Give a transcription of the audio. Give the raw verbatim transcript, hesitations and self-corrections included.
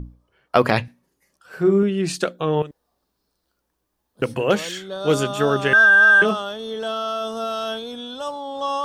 Okay. Who used to own the Bush? Was it George A.